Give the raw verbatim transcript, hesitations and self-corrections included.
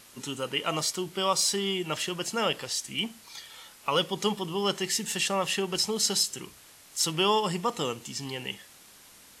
tu tady a nastoupila si na všeobecné lékařství, ale potom po dvou letech si přešla na všeobecnou sestru. Co bylo hybatelem té změny?